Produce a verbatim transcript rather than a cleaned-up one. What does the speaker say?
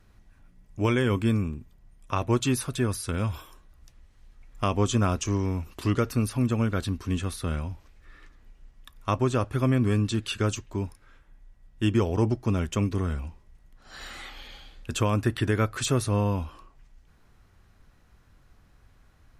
원래 여긴 아버지 서재였어요. 아버지는 아주 불같은 성정을 가진 분이셨어요. 아버지 앞에 가면 왠지 기가 죽고 입이 얼어붙고 날 정도로요. 저한테 기대가 크셔서